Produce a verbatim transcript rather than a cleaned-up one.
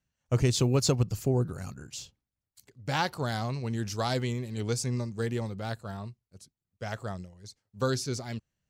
Okay, so what's up with the foregrounders? Background, when you're driving and you're listening to the radio in the background, that's background noise, versus I'm